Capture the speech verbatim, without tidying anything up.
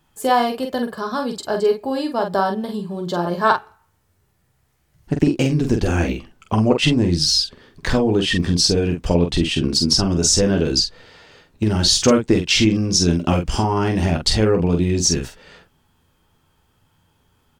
ਦੱਸਿਆ ਹੈ ਕਿ ਤਨਖਾਹਾਂ ਵਿੱਚ ਅਜੇ ਕੋਈ ਵਾਧਾ ਨਹੀਂ ਹੋਣ ਜਾ ਰਿਹਾ। At the end of the day, I'm watching these coalition Conservative politicians and some of the senators, you know, stroke their chins and opine how terrible it is if